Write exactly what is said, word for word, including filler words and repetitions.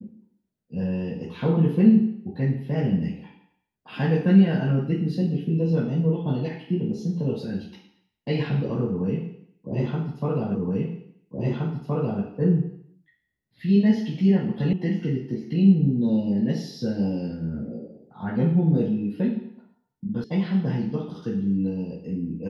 آآ اتحوّل لفيلم وكان فعلًا ناجح. حاجة تانية أنا ادّيت مثال بالفيل الأزرق مع إنه له نجاح كتير، بس أنت لو سألت أي حد قرا الرواية، وأي حد اتفرّج على الرواية، وأي حد اتفرّج على الفيلم، في ناس كتيرة م خلّينا تِلت للتِلتين ناس عجبهم الفيلم، بس أي حد هيدقق ال ال